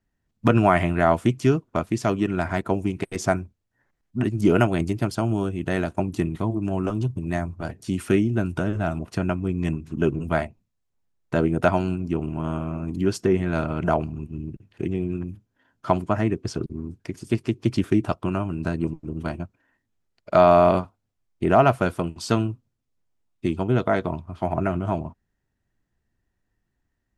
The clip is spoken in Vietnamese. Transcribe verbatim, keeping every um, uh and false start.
Bên ngoài hàng rào phía trước và phía sau dinh là hai công viên cây xanh. Đến giữa năm một nghìn chín trăm sáu mươi thì đây là công trình có quy mô lớn nhất miền Nam và chi phí lên tới là một trăm năm mươi nghìn lượng vàng. Tại vì người ta không dùng uh, u ét đê hay là đồng, kiểu như không có thấy được cái sự cái cái cái, cái chi phí thật của nó, mình ta dùng lượng vàng đó. Ờ, thì đó là về phần sân. Thì không biết là có ai còn câu hỏi nào nữa không ạ?